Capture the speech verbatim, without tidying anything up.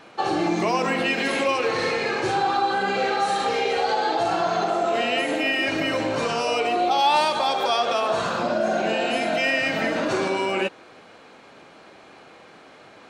God, we give you glory. We give you glory, Abba Father. We give you glory.